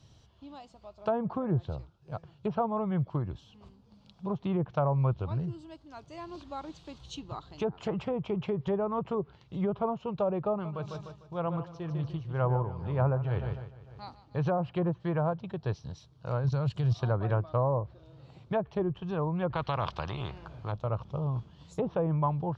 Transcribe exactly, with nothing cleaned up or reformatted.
Հիմա էսա պատրաստում։ Դա իմ քույրս է։ Ես համարում եմ քույրս։ Պրոստը երեք տարվա մեծ է։ Ոնց ուզում եք մնալ, ծերանոց բառից պետք չի վախենալ։ Չէ, չէ, չէ, չէ, ծերանոցը յոթանասուն տարեկան եմ, բայց վերամկցել մի քիչ վիրավորում, դի հալաջայր է։ Այս աշկերես վիրահատիկը տեսնես։ Այս աշկերես էլա վիրահատ, հա։ Միակ թերությունն է, ու միակ կատարախտ է, կատարախտ է։ Էս է իմ ամբողջ